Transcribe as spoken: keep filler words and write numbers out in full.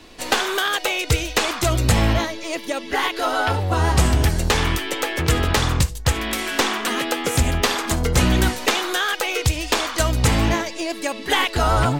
My baby, it don't matter if you're black or white. I said, I'm thinking of being my baby, it don't matter if you're black or white.